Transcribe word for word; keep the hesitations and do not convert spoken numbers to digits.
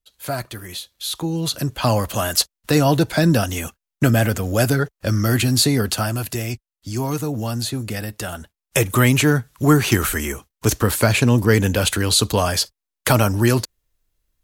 Factories, schools, and power plants, they all depend on you. No matter the weather, emergency, or time of day, you're the ones who get it done. At Grainger, we're here for you with professional-grade industrial supplies. Count on real